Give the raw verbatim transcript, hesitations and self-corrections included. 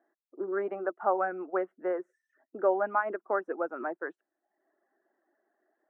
reading the poem with this goal in mind. Of course, it wasn't my first